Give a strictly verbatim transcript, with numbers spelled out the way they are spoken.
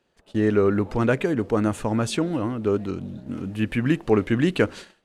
qui est le, le point d'accueil, le point d'information hein, de, de, du public pour le public.